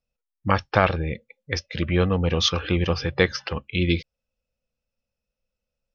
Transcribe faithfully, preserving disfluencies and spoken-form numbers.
Más tarde, escribió numerosos libros de texto y diccionarios.